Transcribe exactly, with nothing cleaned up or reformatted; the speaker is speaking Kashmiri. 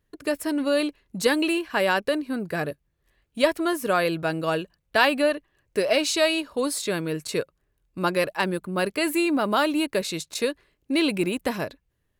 پتھ گژھن وٲلۍ جنگلی حیاتن ہُنٛد گَرٕ، یَتھ منٛز رائل بنگال ٹائیگر تہٕ ایشیائی ہوٚس شٲمِل چھِ، مگر امیُک مرکٔزی ممالیہ کشش چھِ نیلگیری تہر۔